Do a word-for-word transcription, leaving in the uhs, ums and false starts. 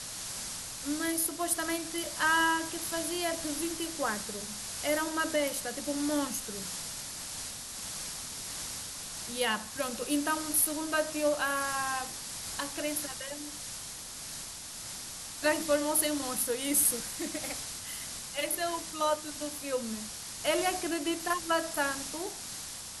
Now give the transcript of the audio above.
Mas supostamente a que fazia de vinte e quatro era uma besta, tipo um monstro. Yeah, pronto. Então, segundo a, teo, a, a crença dela, transformou-se em monstro, isso. Esse é o plot do filme. Ele acreditava tanto